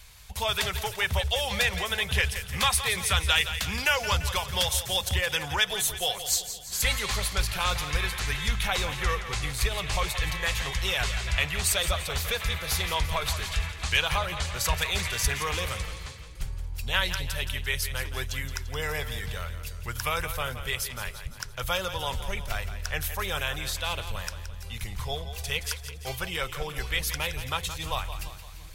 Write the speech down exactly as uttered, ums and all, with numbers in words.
Clothing and footwear for all men, women and kids. Must end Sunday. No one's got more sports gear than Rebel Sports. Send your Christmas cards and letters to the U K or Europe with New Zealand Post International Air and you'll save up to fifty percent on postage. Better hurry, this offer ends December eleventh. Now you can take your best mate with you wherever you go with Vodafone Best Mate. Available on prepay and free on our new starter plan. You can call, text or video call your best mate as much as you like.